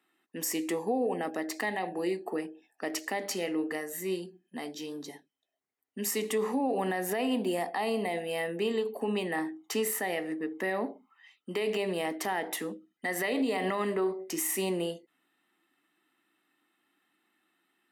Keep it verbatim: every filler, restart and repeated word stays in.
Msitu huu unapatikana Buikwe katikati ya Lugazi na Jinja. Msitu huu una zaidi ya aina mia mbili kumi na tisa ya vipepeo, ndege mia tatu na zaidi ya nondo tisini.